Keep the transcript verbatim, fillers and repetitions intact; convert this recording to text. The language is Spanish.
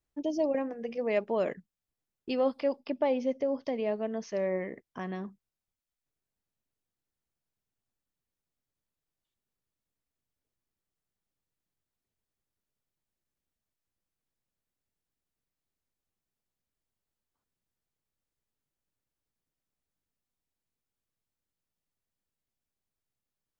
Entonces seguramente que voy a poder. ¿Y vos qué, qué países te gustaría conocer, Ana?